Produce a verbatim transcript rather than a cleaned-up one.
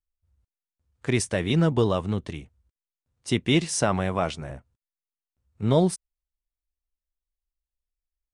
Крестовина была внутри. Теперь самое важное. Нолл